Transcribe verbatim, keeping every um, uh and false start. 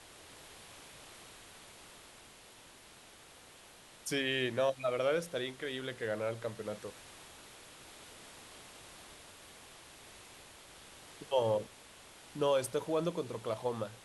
Sí, no, la verdad estaría increíble que ganara el campeonato. No, no, está jugando contra Oklahoma.